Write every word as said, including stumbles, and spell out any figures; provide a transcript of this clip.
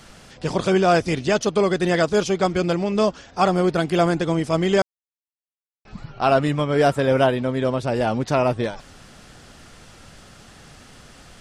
que Jorge Vilda va a decir, ya he hecho todo lo que tenía que hacer, soy campeón del mundo, ahora me voy tranquilamente con mi familia. Ahora mismo me voy a celebrar y no miro más allá. Muchas gracias.